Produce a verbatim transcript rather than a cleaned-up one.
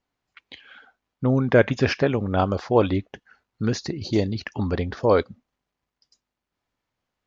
Nun, da diese Stellungnahme vorliegt, müsste ich ihr nicht unbedingt folgen.